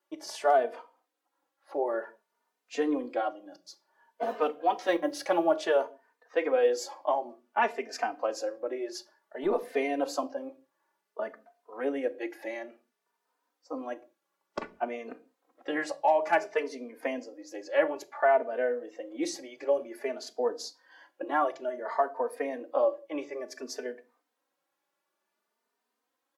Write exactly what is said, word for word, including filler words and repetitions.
need to strive for genuine godliness. Uh, but one thing I just kind of want you to think about is, um, I think this kind of applies to everybody, is, are you a fan of something? Like, really a big fan? Something like, I mean, there's all kinds of things you can be fans of these days. Everyone's proud about everything. It used to be you could only be a fan of sports. But now, like, you know, you're a hardcore fan of anything that's considered